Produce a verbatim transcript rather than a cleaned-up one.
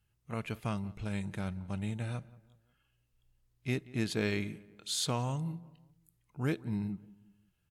เราจะฟังเพลงกันวันนี้นะครับ It is a song written